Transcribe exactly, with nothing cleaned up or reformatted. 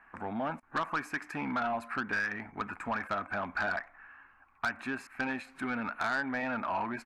a month, roughly sixteen miles per day with the twenty-five pound pack. I just finished doing an Ironman in August